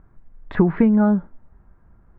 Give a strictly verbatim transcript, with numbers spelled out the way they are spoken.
tofingret